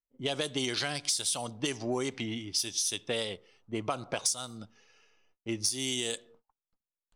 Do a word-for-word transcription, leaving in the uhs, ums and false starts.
il y avait des gens qui se sont dévoués, puis c'était des bonnes personnes. Il dit,